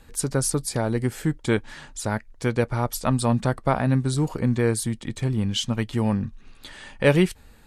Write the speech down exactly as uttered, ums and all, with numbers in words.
das soziale Gefügte, sagte der Papst am Sonntag bei einem Besuch in der süditalienischen Region. Er rief